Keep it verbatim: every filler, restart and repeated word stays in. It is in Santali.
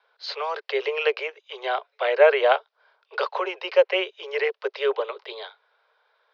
ᱥᱱᱚᱨᱠᱮᱞᱤᱝ ᱞᱟᱹᱜᱤᱫ ᱤᱧᱟᱹᱜ ᱯᱟᱭᱨᱟ ᱨᱮᱭᱟᱜ ᱜᱟᱹᱠᱷᱩᱲ ᱤᱫᱤ ᱠᱟᱛᱮ ᱤᱧᱨᱮ ᱯᱟᱹᱛᱭᱟᱹᱣ ᱵᱟᱹᱱᱩᱜ ᱛᱤᱧᱟ ᱾